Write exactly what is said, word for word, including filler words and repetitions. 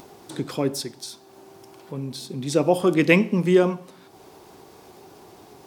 gekreuzigt. Und in dieser Woche gedenken wir